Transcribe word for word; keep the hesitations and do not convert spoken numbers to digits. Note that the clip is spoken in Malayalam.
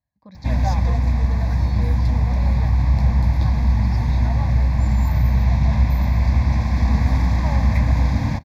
കുറച്ച്